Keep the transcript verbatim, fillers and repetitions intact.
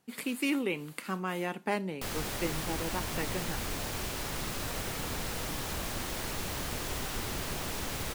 I chi ddilyn camau arbennig wrth fynd ar yr adeg yna?